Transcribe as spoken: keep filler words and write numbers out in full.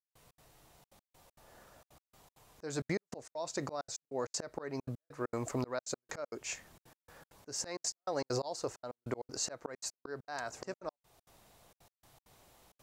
There's a beautiful frosted glass door separating the bedroom from the rest of the coach. The same styling is also found on the door that separates the rear bath from Tiffin.